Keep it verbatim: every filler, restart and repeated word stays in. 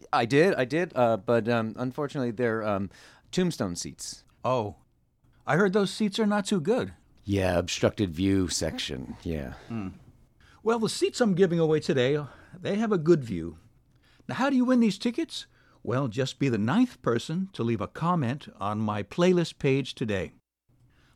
I did, I did, uh, but um, unfortunately they're um, tombstone seats. Oh, I heard those seats are not too good. Yeah, obstructed view section, yeah. Mm. Well, the seats I'm giving away today, they have a good view. Now, how do you win these tickets? Well, just be the ninth person to leave a comment on my playlist page today.